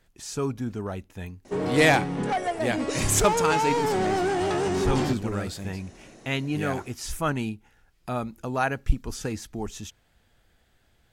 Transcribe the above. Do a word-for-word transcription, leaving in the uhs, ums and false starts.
So do the right thing. Yeah, yeah. Sometimes they do some So do the right thing. And, you know, yeah. it's funny. Um, a lot of people say sports is